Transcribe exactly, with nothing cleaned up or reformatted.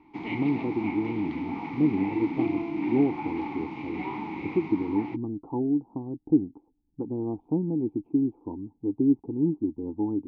Among budding geraniums, many are the bud, raw quality of colour, particularly among cold, hard pinks, but there are so many to choose from that these can easily be avoided.